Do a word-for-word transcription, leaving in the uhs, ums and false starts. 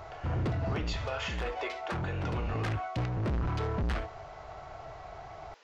Which bus should I take to Cantonment Road?